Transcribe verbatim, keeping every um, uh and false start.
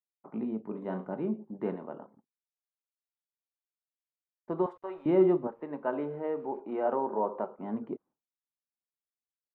आपके लिए ये पूरी जानकारी देने वाला हूँ। तो दोस्तों ये जो भर्ती निकाली है वो ए आर ओ रोहतक यानी कि